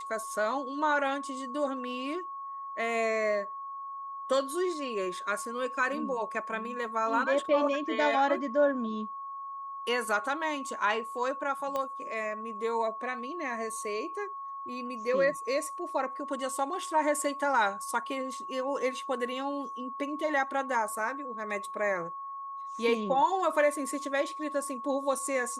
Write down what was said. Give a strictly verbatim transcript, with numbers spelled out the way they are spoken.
notificação uma hora antes de dormir, é, todos os dias. Assinou e In- carimbou, que é para mim levar lá na escola Independente da hora dela. de dormir. Exatamente. Aí foi para falou que é, me deu para mim, né, a receita e me deu Sim. esse, esse por fora, porque eu podia só mostrar a receita lá. Só que eles, eu, eles poderiam empentelhar para dar, sabe, o remédio para ela. E aí, Sim. com, eu falei assim, se tiver escrito assim, por você,